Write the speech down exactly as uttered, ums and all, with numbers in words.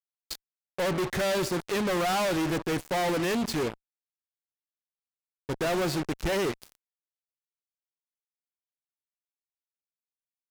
or because of immorality that they've fallen into. But that wasn't the case.